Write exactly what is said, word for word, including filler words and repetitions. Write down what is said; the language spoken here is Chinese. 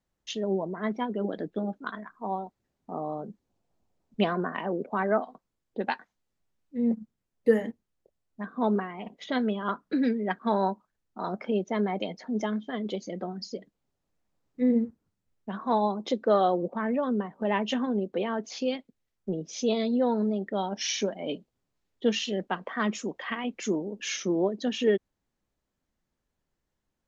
是我妈教给我的做法，然后呃，你要买五花肉，对吧？嗯，对，然后买蒜苗，然后呃可以再买点葱姜蒜这些东西。嗯然后这个五花肉买回来之后，你不要切，你先用那个水，就是把它煮开煮熟，就是